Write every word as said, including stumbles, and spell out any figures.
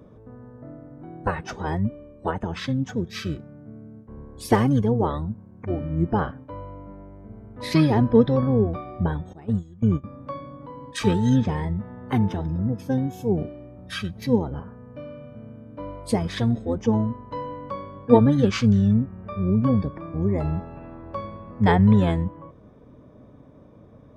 把船划到深处去，撒你的网捕鱼吧。虽然伯多禄满怀疑虑，却依然按照您的吩咐去做了。在生活中，我们也是您无用的仆人，难免